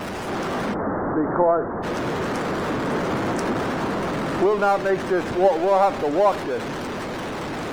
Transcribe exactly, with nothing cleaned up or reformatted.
because we'll not make this walk. We'll have to walk this.